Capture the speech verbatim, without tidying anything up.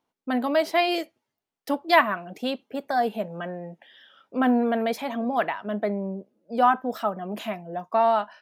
มันก็ไม่ใช่ทุกอย่างที่พี่เตยเห็นมันมันมันไม่ใช่ทั้งหมดอะมันเป็นยอดภูเขาน้ำแข็งแล้วก็